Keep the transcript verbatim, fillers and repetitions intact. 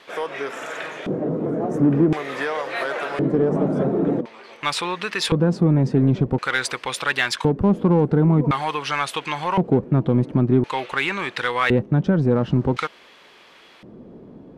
Отдых з любимим ділом, поэтому інтересно все. Насолодитись Одесою найсильніші покеристи пострадянського простору отримують нагоду вже наступного року. Натомість мандрівка Україною триває. На черзі Russian Poker.